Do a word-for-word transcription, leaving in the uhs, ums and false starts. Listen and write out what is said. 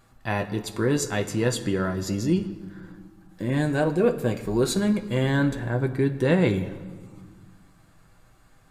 at itsbriz, I T S B R I Z Z. And that'll do it. Thank you for listening, and have a good day.